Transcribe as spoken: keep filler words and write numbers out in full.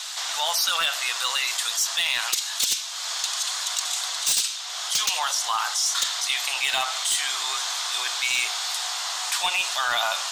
You also have the ability to expand two more slots, so you can get up to, it would be twenty, or uh,